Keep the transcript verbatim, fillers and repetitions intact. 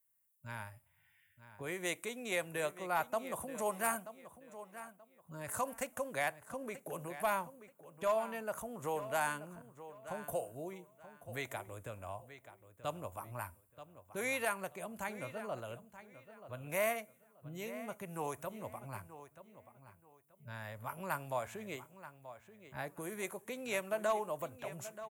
À, quý vị kinh nghiệm được là tâm nó không rồn ràng, không thích, không ghét, không bị cuốn hút vào, cho nên là không rồn ràng, không khổ vui vì các đối tượng đó. Tâm nó vắng lặng. Tuy rằng là cái âm thanh nó rất là lớn, vẫn nghe, nhưng mà cái nội tâm nó vắng lặng. À, vắng lặng mọi suy nghĩ. À, quý vị có kinh nghiệm là đâu nó vẫn trống,